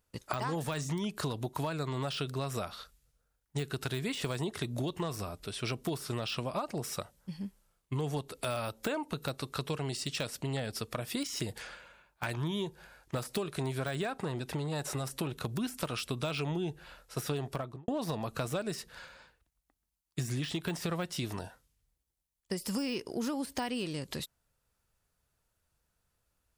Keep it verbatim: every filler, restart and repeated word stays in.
Оно да? возникло буквально на наших глазах. Некоторые вещи возникли год назад, то есть уже после нашего атласа, угу. но вот э, темпы, которыми сейчас меняются профессии, они настолько невероятны, это меняется настолько быстро, что даже мы со своим прогнозом оказались излишне консервативны. То есть вы уже устарели, то есть